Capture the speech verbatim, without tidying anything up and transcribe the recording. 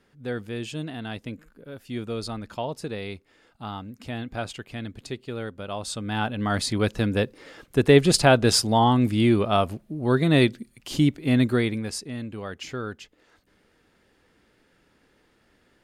their vision, and I think a few of those on the call today, um, Ken, Pastor Ken in particular, but also Matt and Marcy with him, that that they've just had this long view of, we're going to keep integrating this into our church.